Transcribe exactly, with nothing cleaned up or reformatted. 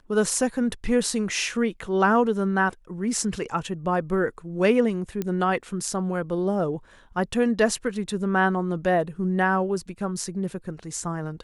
with a second piercing shriek louder than that recently uttered by Burke, wailing through the night from somewhere below, I turned desperately to the man on the bed, who now was become significantly silent.